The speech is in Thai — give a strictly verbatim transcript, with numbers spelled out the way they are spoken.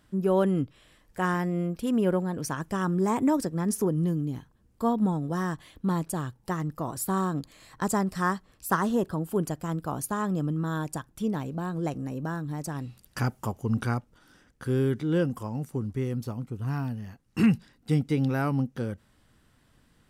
ยนต์การที่มีโรงงานอุตสาหกรรมและนอกจากนั้นส่วนหนึ่งเนี่ยก็มองว่ามาจากการก่อสร้างอาจารย์คะสาเหตุของฝุ่นจากการก่อสร้างเนี่ยมันมาจากที่ไหนบ้างแหล่งไหนบ้างคะอาจารย์ครับขอบคุณครับคือเรื่องของฝุ่น พี เอ็ม สองจุดห้า เนี่ย จริงๆแล้วมันเกิด